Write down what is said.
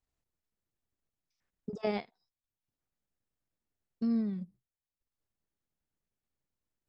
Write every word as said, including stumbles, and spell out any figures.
Dạ. Ừ.